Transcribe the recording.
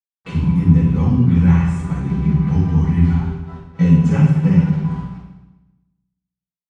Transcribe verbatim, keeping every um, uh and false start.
in the long grass by the Limpopo River, and just then